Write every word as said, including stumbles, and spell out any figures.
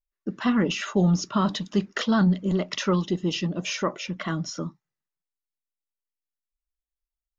The parish forms part of the Clun electoral division of Shropshire Council.